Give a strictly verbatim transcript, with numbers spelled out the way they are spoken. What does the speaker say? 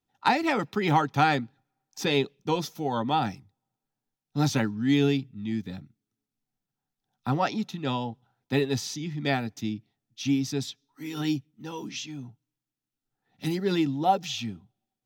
I'd have a pretty hard time saying those four are mine unless I really knew them. I want you to know that in the sea of humanity, Jesus really knows you. And he really loves you.